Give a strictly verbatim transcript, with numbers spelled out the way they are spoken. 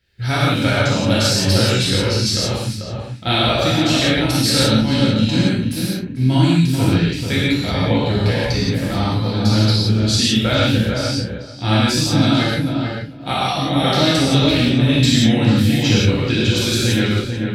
have an effect on their social skills and stuff. Uh, I think once you get to a certain point, you don't, don't mindfully think about what you're getting from alcohol in terms of the perceived benefits. And it's something that I, I, I, I try to look into more in the future, but just this thing of